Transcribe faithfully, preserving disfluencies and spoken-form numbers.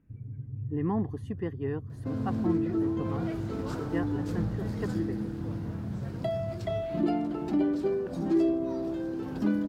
Les membres supérieurs sont appendus au thorax via la ceinture scapulaire.